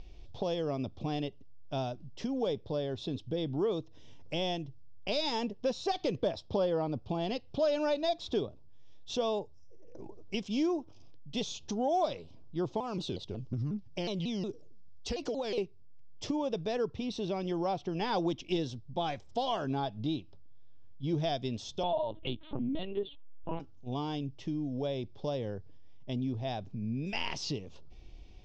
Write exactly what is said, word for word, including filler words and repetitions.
player on the planet, uh, two-way player since Babe Ruth, and and the second best player on the planet playing right next to him. So if you destroy your farm system mm-hmm. and you take away two of the better pieces on your roster now, which is by far not deep, you have installed a tremendous front line two-way player, and you have massive